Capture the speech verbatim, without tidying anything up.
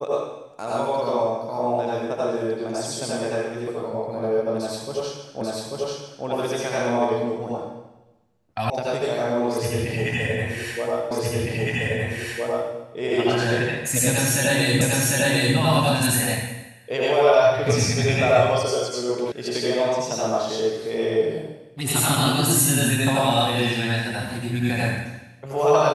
Avant, quand, quand on n'avait pas de, de massif, ça m'est arrivé des fois quand on n'avait pas de massif proche, on massif proche, on le faisait carrément avec nos poings. On tapait carrément au escalier. Voilà, au escalier. Voilà. Et c'est comme ça là, comme ça là, il est mort avant de s'installer. Et voilà, que tu faisais la force sur le groupe. Et je te garantis, ça a marché très. Mais ça prendra aussi des efforts à arriver à mettre un peu plus calme. Voilà.